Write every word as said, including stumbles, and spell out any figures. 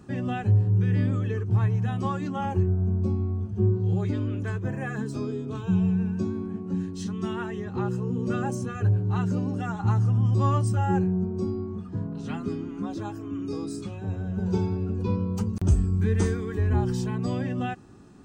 Біреулер пайдан ойлар, ойында біраз ой бар. Шынайы ақылдасар, ақылға ақыл қосар, жаныма жақын достар. Біреулер ақшан ойлар.